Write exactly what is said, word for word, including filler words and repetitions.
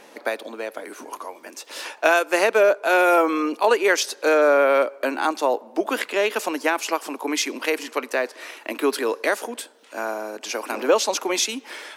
bij het onderwerp waar u voor gekomen bent. Uh, we hebben um, allereerst uh, een aantal boeken gekregen van het jaarverslag van de Commissie Omgevingskwaliteit en Cultureel Erfgoed. Uh, de zogenaamde Welstandscommissie.